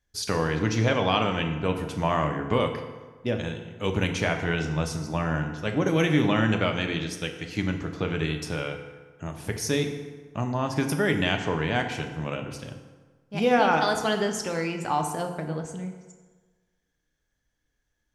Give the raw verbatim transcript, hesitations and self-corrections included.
stories, which you have a lot of them in Built for Tomorrow, your book. Yeah. Uh, opening chapters and lessons learned. Like, what what have you learned about maybe just like the human proclivity to I don't know, fixate on loss? Because it's a very natural reaction, from what I understand. Yeah. yeah. Can you tell us one of those stories also for the listeners?